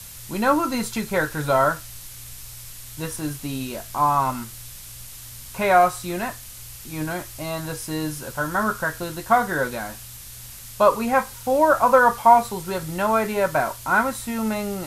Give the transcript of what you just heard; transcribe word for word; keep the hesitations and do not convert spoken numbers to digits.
We know who these two characters are. This is the um, Chaos unit, unit, and this is, if I remember correctly, the Kagero guy. But we have four other apostles we have no idea about. I'm assuming